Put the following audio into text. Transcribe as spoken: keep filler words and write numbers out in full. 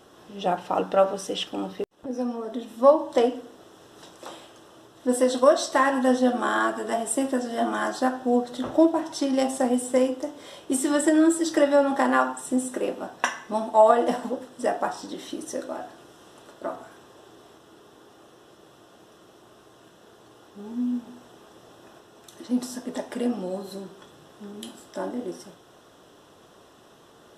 Já falo pra vocês como ficou. Meus amores, voltei. Se vocês gostaram da gemada, da receita da gemada, já curte, compartilha essa receita. E se você não se inscreveu no canal, se inscreva. Bom, olha, vou fazer a parte difícil agora. Vou provar. Hum. Gente, isso aqui tá cremoso. Nossa, tá uma delícia.